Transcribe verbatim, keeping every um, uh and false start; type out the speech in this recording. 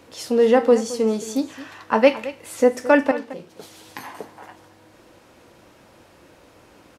qui sont déjà positionnés ici avec cette colle pailletée.